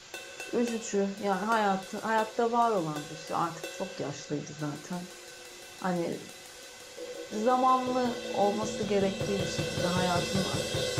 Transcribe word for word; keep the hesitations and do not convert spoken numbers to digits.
Üzücü. Yani hayatı, hayatta var olan bir şey. Artık çok yaşlıydı zaten. Hani zamanlı olması gerektiği bir şekilde hayatını